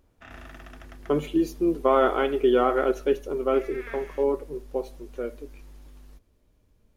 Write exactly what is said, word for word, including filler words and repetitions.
Anschließend war er einige Jahre als Rechtsanwalt in Concord und Boston tätig.